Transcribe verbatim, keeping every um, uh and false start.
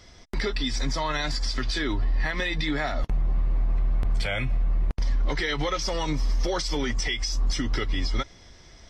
Cookies and someone asks for two. How many do you have? Ten. Okay, what if someone forcefully takes two cookies?